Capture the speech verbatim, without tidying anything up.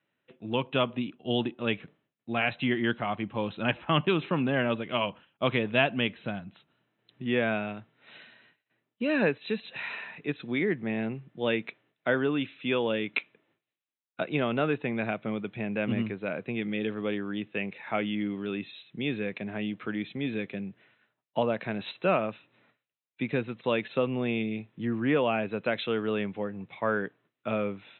looked up the old, like, last year Ear Coffee post, and I found it was from there, and I was like, oh, okay, that makes sense. Yeah. Yeah, it's just, it's weird, man. Like, I really feel like, uh, you know, another thing that happened with the pandemic mm-hmm. is that I think it made everybody rethink how you release music and how you produce music and all that kind of stuff, because it's like suddenly you realize that's actually a really important part of